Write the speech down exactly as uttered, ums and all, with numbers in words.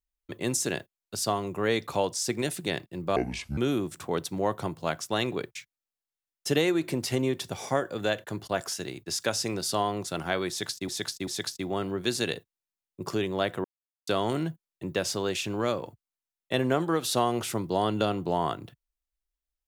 Incident, a song Gray called significant in Bob's move towards more complex language. Today we continue to the heart of that complexity, discussing the songs on Highway sixty, sixty, sixty-one Revisited, including Like a Stone and Desolation Row, and a number of songs from Blonde on Blonde.